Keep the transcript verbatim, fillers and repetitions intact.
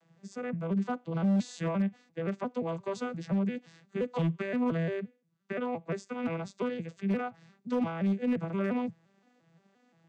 Sarebbero di fatto una ammissione di aver fatto qualcosa, diciamo, di che è colpevole, però questa non è una storia che finirà domani e ne parleremo